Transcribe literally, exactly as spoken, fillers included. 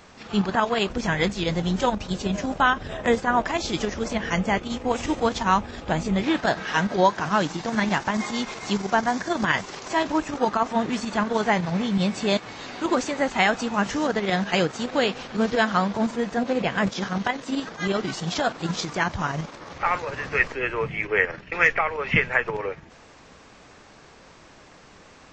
并不到位，不想人挤人的民众提前出发。二十三号开始就出现寒假第一波出国潮，短线的日本、韩国、港澳以及东南亚班机几乎班班客满。下一波出国高峰预计将落在农历年前。如果现在才要计划出游的人还有机会，因为对岸航空公司增飞两岸直航班机，也有旅行社临时加团。大陆还是最最多机会了，因为大陆的线太多了。